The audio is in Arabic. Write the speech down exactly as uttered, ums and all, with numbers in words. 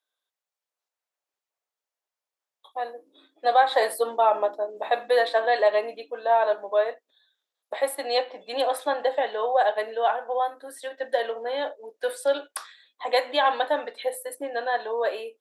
حلو. أنا باعشق الزومبا عامةً، باحب أشغّل الأغاني دي كلّها على الموبايل، باحس إن هي بتدّيني أصلًا دافع اللي هو أغاني اللي هو عارفة one two three وتبدأ الأغنية وتفصل، الحاجات دي عامةً بتحسسني إن أنا اللي هو إيه